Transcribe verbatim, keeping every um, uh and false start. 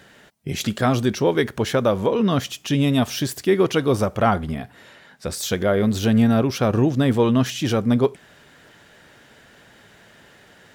Jeśli każdy człowiek posiada wolność czynienia wszystkiego, czego zapragnie, zastrzegając, że nie narusza równej wolności żadnego